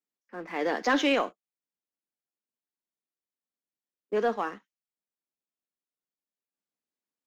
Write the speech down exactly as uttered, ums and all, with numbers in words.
港台的张学友、刘德华。